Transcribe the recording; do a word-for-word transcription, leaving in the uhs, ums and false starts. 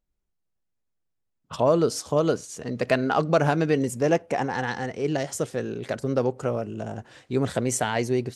خالص خالص. انت كان اكبر هم بالنسبه لك انا انا انا ايه اللي هيحصل في الكرتون ده بكره، ولا يوم الخميس عايزه يجي